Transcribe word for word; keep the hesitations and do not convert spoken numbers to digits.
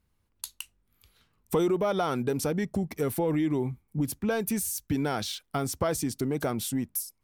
For Yoruba land, dem sabi cook efo riro with plenty spinach and spices to make am sweet.